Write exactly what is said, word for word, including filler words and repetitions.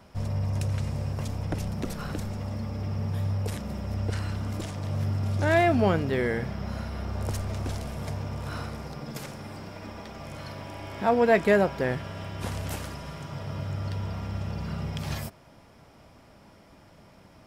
I wonder, how would I get up there?